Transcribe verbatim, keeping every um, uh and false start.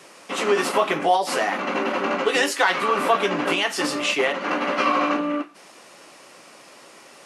Hit you with his fucking ball sack. Look at this guy doing fucking dances and shit.